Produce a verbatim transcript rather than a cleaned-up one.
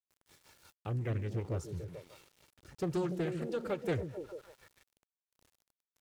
암기하는 게 좋을 것 같습니다. 좀 더울 때, 한적할 때